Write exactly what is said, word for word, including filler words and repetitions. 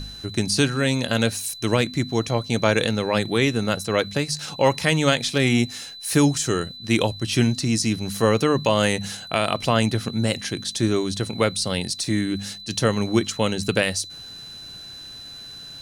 you're considering, and if the right people are talking about it in the right way, then that's the right place? Or can you actually filter the opportunities even further by uh, applying different metrics to those different websites to determine which one is the best?